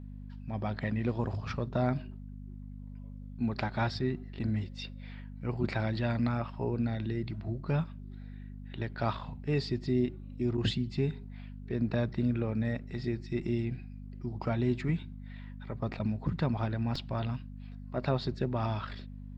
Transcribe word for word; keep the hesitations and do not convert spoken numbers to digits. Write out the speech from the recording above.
mabaka ne le gore go shota motlakase le metsi mme go tla jana go na le dibuka le kago e setse e rusitse penta ting lone e setse e utlwaletswe re batla mokhuta mogale masepala ba tlhaosetse baagi